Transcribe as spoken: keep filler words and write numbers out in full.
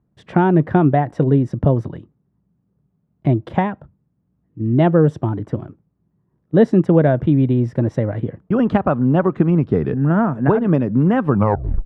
was trying to come back to Leeds supposedly. And Cap never responded to him. Listen to what uh, P V D is going to say right here. You and Cap have never communicated. No. Wait a minute. Never. No.